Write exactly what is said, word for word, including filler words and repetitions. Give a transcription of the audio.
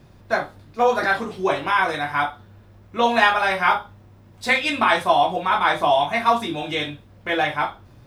แต่ระบบจัดการคุณห่วยมากเลยนะครับโรงแรมอะไรครับเช็คอินบ่ายสองผมมาบ่ายสองให้เข้าสี่โมงเย็นเป็นไรครับ